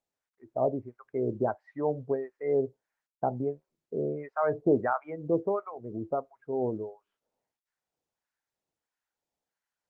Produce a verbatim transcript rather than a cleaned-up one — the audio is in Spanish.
Estabas diciendo que de acción puede ser. También, eh, ¿sabes qué? Ya viendo solo, me gustan mucho los